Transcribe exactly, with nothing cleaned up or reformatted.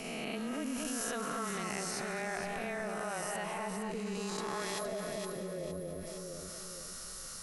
It wouldn't be so common as to wear a pair of gloves that hadn't been made to order.